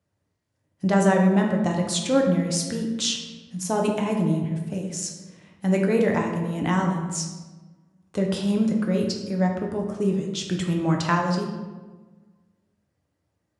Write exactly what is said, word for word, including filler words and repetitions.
And as I remembered that extraordinary speech and saw the agony in her face and the greater agony in Alan's, there came the great irreparable cleavage between mortality